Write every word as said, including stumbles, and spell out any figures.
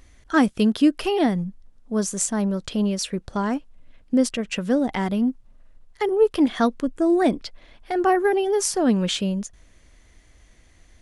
"I think you can," was the simultaneous reply, Mister Travilla adding, "and we can help with the lint and by running the sewing machines."